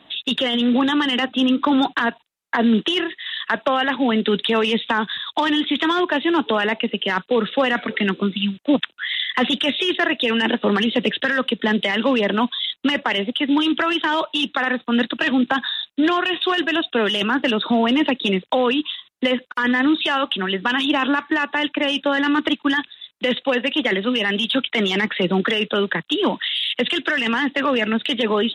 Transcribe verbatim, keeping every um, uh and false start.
y que de ninguna manera tienen como a admitir a toda la juventud que hoy está o en el sistema de educación o toda la que se queda por fuera porque no consigue un cupo. Así que sí se requiere una reforma al ICETEX, pero lo que plantea el gobierno me parece que es muy improvisado y, para responder tu pregunta, no resuelve los problemas de los jóvenes a quienes hoy les han anunciado que no les van a girar la plata del crédito de la matrícula después de que ya les hubieran dicho que tenían acceso a un crédito educativo. Es que el problema de este gobierno es que llegó